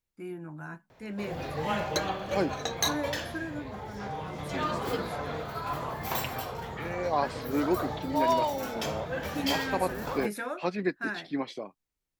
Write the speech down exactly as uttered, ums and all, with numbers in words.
っていうのがあって名物で、はい、それそれがなかなか違う。えー、あ、すごく気になります。マスタバって初めて聞きました。はい、